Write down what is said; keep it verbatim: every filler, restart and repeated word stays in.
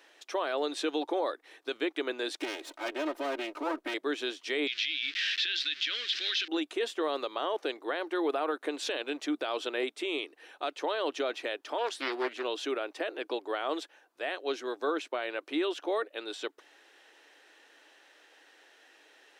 Trial in civil court. The victim in this case, identified in court papers as J G, says that Jones forcibly kissed her on the mouth and grabbed her without her consent in two thousand eighteen. A trial judge had tossed the original suit on technical grounds. That was reversed by an appeals court, and the Supreme